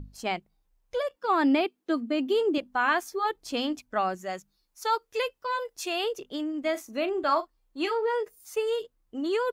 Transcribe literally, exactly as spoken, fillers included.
option. Click on it to begin the password change process. So click on change in this window. You will see new